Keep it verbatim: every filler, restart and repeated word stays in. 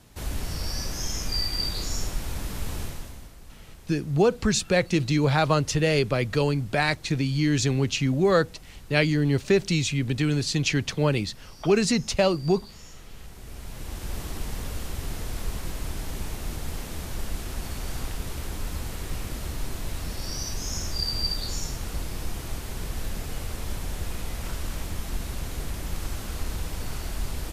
The, what perspective do you have on today by going back to the years in which you worked? Now you're in your fifties, you've been doing this since your twenties. What does it tell? What,